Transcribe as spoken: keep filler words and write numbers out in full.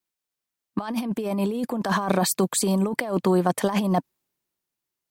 Vanhempieni liikuntaharrastuksiin lukeutuivat lähinnä